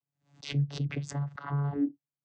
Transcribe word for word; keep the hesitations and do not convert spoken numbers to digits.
Keep yourself calm.